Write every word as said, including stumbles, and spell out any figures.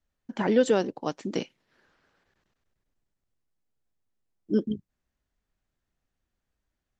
나한테 알려줘야 될 것 같은데. 응, 응.